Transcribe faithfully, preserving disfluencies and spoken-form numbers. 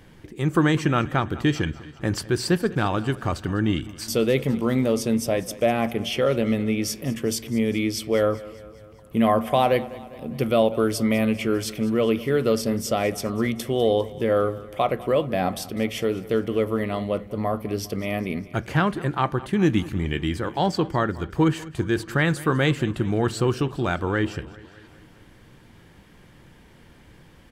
information on competition, and specific knowledge of customer needs. So they can bring those insights back and share them in these interest communities where, you know, our product developers and managers can really hear those insights and retool their product roadmaps to make sure that they're delivering on what the market is demanding. Account and opportunity communities are also part of the push to this transformation to more social collaboration.